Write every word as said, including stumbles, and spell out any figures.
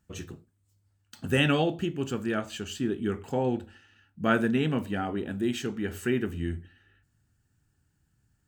Then all peoples of the earth shall see that you are called by the name of Yahweh, and they shall be afraid of you.